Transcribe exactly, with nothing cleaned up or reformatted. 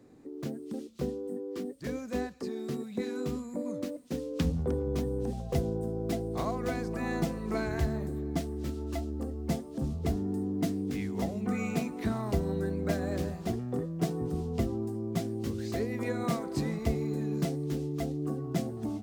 do that to you. All dressed in black, you won't be coming back. So save your tears